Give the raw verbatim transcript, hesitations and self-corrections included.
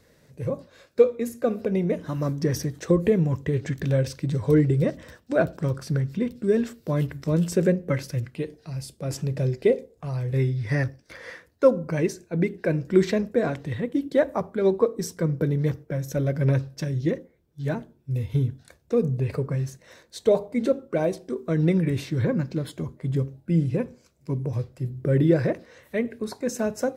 देखो, तो इस कंपनी में हम अब जैसे छोटे मोटे रिटेलर्स की जो होल्डिंग है वो approximately twelve point one seven percent के आसपास निकल के आ रही है। तो गाइस अभी कंक्लूशन पे आते हैं कि क्या आप लोगों को इस कंपनी में पैसा लगाना चाहिए या नहीं। तो देखो गाइस, स्टॉक की जो प्राइस टू अर्निंग रेशियो है, मतलब स्टॉक की जो पी है वो बहुत ही बढ़िया है, एंड उसके साथ साथ